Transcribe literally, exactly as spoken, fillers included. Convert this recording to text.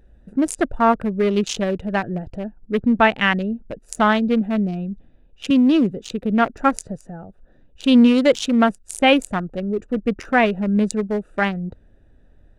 If Mister Parker really showed her that letter, written by Annie, but signed in her name, she knew that she could not trust herself. She knew that she must say something which would betray her miserable friend.